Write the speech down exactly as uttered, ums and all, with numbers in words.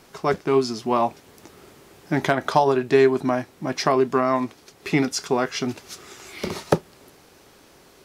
collect those as well. And kind of call it a day with my, my Charlie Brown Peanuts collection.